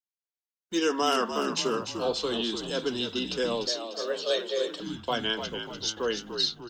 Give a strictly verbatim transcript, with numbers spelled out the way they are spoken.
Biedermeier Furniture also used ebony details, financial constraints.